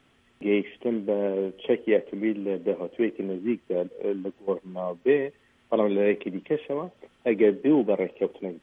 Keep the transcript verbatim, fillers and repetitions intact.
گەیشتن بە چەکی ئەتومبیل لە داهاتوویەکی نزیک لە گۆڕناوبێ، بەڵام لە لایەکی دیکەشەوە ئەگەر دوو بە ڕێککەوتنێک